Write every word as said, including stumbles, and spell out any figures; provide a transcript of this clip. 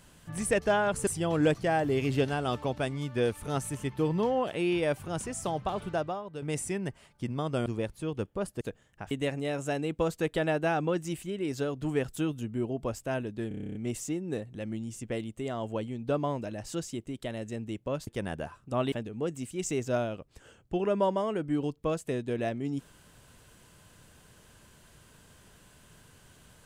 dix-sept heures, session locale et régionale en compagnie de Francis Letourneau. Et euh, Francis, on parle tout d'abord de Messine qui demande une ouverture de poste. Les dernières années, Poste Canada a modifié les heures d'ouverture du bureau postal de Messine. La municipalité a envoyé une demande à la Société canadienne des postes Canada dans les fins de modifier ces heures. Pour le moment, le bureau de poste de la municipalité